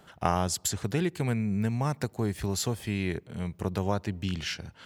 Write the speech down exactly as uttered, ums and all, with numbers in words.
А з психоделіками нема такої філософії продавати більше.